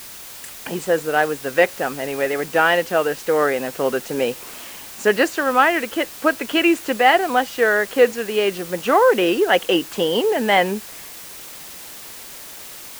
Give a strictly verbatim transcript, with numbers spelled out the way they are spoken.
he says that I was the victim. Anyway, they were dying to tell their story and they told it to me. So just a reminder to kit, put the kitties to bed unless your kids are the age of majority, like eighteen, and then